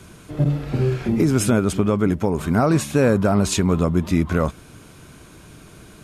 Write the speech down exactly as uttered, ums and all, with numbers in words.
Izvesno je da smo dobili polufinaliste, danas ćemo dobiti i preostale.